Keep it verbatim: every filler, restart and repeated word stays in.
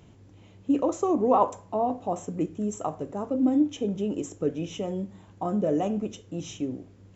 he also ruled out all possibilities of the government changing its position on the language issue